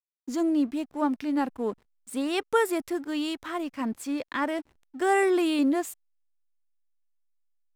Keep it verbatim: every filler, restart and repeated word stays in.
जोंनि भेकुवाम क्लिनारखौ जेबो जेथो गैयै फारिखान्थि आरो गोरलैयैनो